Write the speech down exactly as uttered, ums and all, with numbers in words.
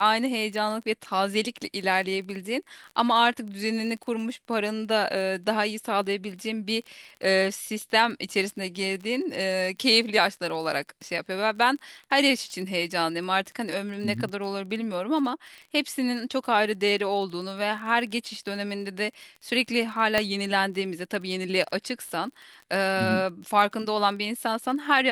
aynı heyecanlık ve tazelikle ilerleyebildiğin ama artık düzenini kurmuş paranı da e, daha iyi sağlayabileceğin bir e, sistem içerisine girdiğin e, keyifli yaşları olarak şey yapıyor. Ve ben her yaş için heyecanlıyım. Artık hani ömrüm Hı ne hı. kadar olur bilmiyorum ama hepsinin çok ayrı değeri olduğunu ve her geçiş döneminde de sürekli hala yenilendiğimizde tabii yeniliğe açıksan, Hı hı. e, farkında olan bir insansan her